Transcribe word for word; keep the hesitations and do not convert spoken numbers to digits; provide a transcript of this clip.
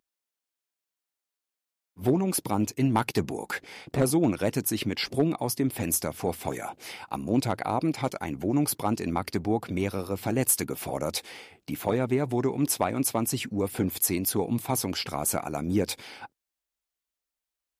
Wohnungsbrand in Magdeburg. Person rettet sich mit Sprung aus dem Fenster vor Feuer. Am Montagabend hat ein Wohnungsbrand in Magdeburg mehrere Verletzte gefordert. Die Feuerwehr wurde um zweiundzwanzig Uhr fünfzehn zur Umfassungsstraße alarmiert.